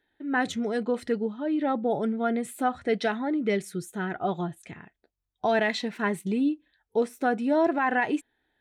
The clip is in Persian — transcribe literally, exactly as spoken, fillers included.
مجموعه گفتگوهایی را با عنوان ساخت جهانی دلسوزتر آغاز کرد. آرش فضلی، استادیار و رئیس